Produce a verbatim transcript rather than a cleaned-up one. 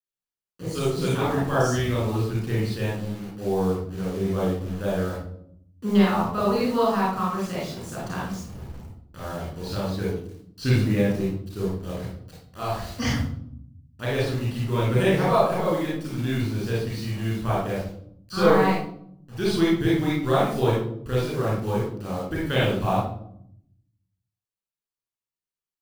So, so no required reading on Elizabeth Cady Stanton or, you know, anybody from that era? No, but we will have conversations sometimes. All right, well, sounds good. Susan B. Anthony, so, okay. Uh, I guess we can keep going. But hey, how about how about we get to the news in this S B C News podcast? So, all right. This week, big week, Ryan Floyd, President Ryan Floyd, uh, big fan of the pod.